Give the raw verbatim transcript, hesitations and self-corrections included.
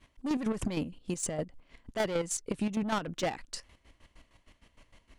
"Leave it with me," he said. "That is, if you do not object."